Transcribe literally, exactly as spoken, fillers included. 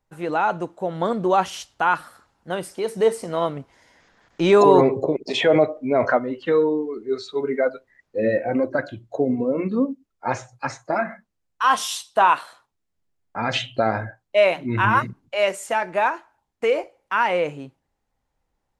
lá do Comando Ashtar. Não esqueço desse nome. E o... Com, com, deixa eu anotar. Não, calma aí que eu, eu sou obrigado é, a anotar aqui. Comando Ashtar? Ashtar. Ashtar. É, uhum. A S H T A R.